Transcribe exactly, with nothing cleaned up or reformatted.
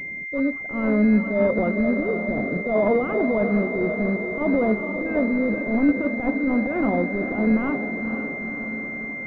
based on their organization. So a lot of organizations publish peer-reviewed and professional journals, which are not